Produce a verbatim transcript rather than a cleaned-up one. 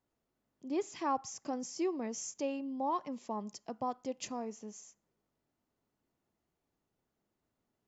This helps consumers stay more informed about their choices.